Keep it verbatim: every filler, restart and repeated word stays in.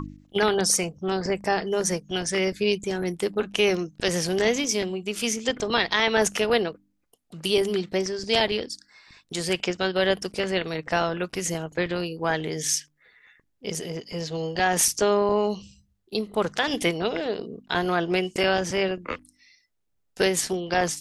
No, no sé, no sé, ca- no sé, no sé definitivamente porque pues es una decisión muy difícil de tomar. Además que bueno, diez mil pesos diarios, yo sé que es más barato que hacer mercado o lo que sea, pero igual es, es, es- es un gasto importante, ¿no? Eh, Anualmente va a ser pues un gasto